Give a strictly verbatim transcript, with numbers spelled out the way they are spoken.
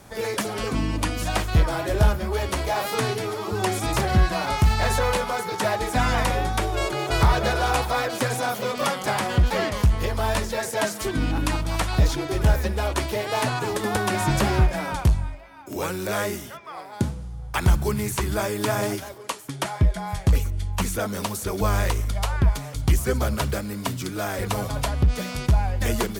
One lie, anagonisi lie lie. Hey, kisa me muse why? December na dani mi July no. Hey, me